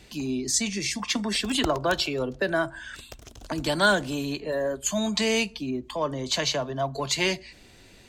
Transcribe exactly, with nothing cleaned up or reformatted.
기 시주 숙침부 시부지 라다체요 페나 야나기 총대기 토네 차샤비나 고체